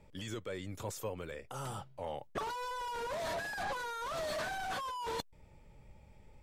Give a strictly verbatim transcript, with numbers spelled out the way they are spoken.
L'Isopaïne transforme les A en